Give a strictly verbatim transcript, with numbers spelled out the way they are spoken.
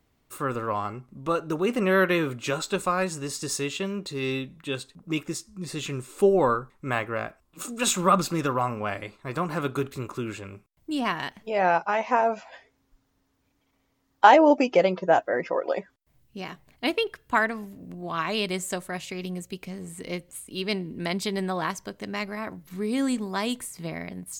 further on. But the way the narrative justifies this decision to just make this decision for Magrat just rubs me the wrong way. I don't have a good conclusion. Yeah. Yeah, I have... I will be getting to that very shortly. Yeah. I think part of why it is so frustrating is because it's even mentioned in the last book that Magrat really likes Varyn's